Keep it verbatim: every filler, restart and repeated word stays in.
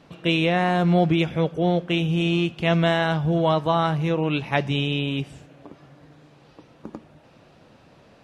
القيام بحقوقه كما هو ظاهر الحديث.